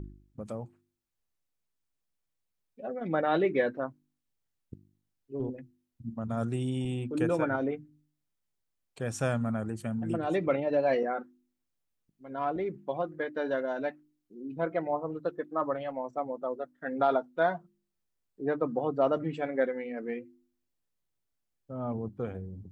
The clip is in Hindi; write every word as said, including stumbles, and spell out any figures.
बताओ। यार मैं मनाली गया था तो घूमने। मनाली कुल्लू कैसा है? मनाली। कैसा है मनाली यार फैमिली के मनाली साथ? बढ़िया जगह है यार। मनाली बहुत बेहतर जगह है। लाइक इधर के मौसम से तो कितना बढ़िया मौसम होता है, उधर ठंडा लगता है। इधर तो बहुत ज्यादा भीषण गर्मी है अभी। हाँ वो तो है।